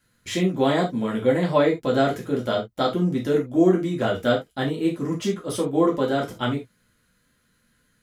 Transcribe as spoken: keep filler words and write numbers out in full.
दक्षिण गोंयांत मणगणें हो एक पदार्थ करतात तातूंत भितर गोड बी घालतात आनी एक रुचीक असो गोड पदार्थ आमी